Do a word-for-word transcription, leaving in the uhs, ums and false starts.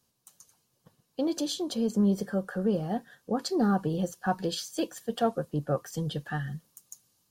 In addition to his musical career, Watanabe has published six photography books in Japan.